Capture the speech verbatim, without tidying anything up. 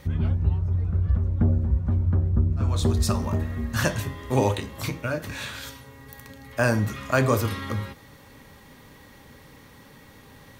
I was with someone walking, right? And I got a, a